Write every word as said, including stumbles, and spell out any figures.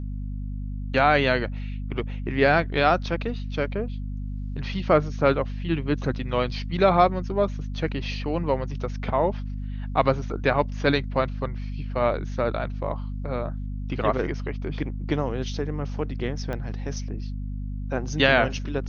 Ja, ja, ge- gut. Ja, ja, check ich, check ich. In FIFA ist es halt auch viel, du willst halt die neuen Spieler haben und sowas. Das check ich schon, warum man sich das kauft. Aber es ist der Haupt-Selling Point von FIFA ist halt einfach, äh, die Ja, Grafik aber ist richtig. gen genau, jetzt stell dir mal vor, die Games wären halt hässlich. Dann sind Ja, die neuen ja, Spieler